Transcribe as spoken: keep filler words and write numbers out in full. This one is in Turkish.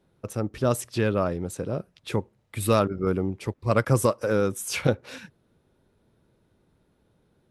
Zaten plastik cerrahi mesela çok güzel bir bölüm. Çok para kaza... Evet.